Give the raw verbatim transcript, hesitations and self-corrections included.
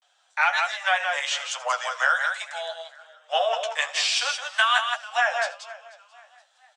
out of the United Nations and why the American people won't and should not let